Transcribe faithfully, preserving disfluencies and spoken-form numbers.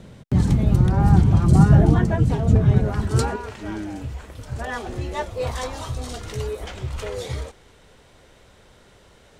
Parang bigat eh, ayaw kong mati at ito.